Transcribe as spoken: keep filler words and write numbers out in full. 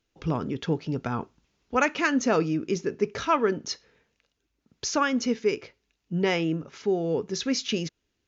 plant you're talking about. What I can tell you is that the current scientific name for the Swiss cheese